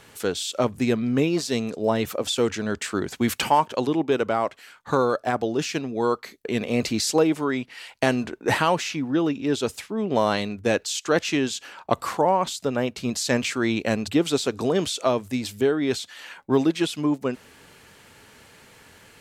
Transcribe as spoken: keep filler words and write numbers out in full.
of the amazing life of Sojourner Truth. We've talked a little bit about her abolition work in anti-slavery and how she really is a through line that stretches across the nineteenth century and gives us a glimpse of these various religious movements.